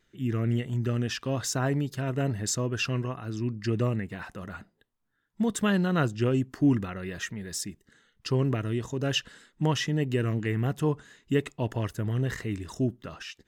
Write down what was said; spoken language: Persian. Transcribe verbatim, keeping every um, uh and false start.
ایرانی این دانشگاه سعی می‌کردند حسابشان را از او جدا نگه دارند. مطمئناً از جایی پول برایش می‌رسید، چون برای خودش ماشین گران قیمت و یک آپارتمان خیلی خوب داشت.